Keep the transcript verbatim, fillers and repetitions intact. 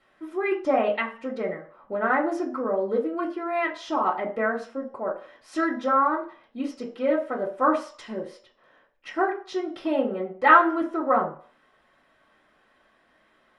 Every day after dinner, when I was a girl living with your Aunt Shaw at Beresford Court, Sir John used to give for the first toast, 'Church and King, and down with the rum.'